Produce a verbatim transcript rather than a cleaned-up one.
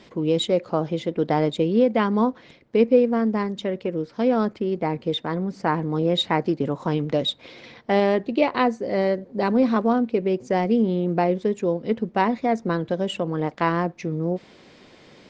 پویش کاهش دو درجه‌ای دما بپیوندن، چرا که روزهای آتی در کشورمون سرمایه شدیدی رو خواهیم داشت. دیگه از دمای هوا هم که بگذریم، برای روز جمعه تو برخی از مناطق شمال غرب، جنوب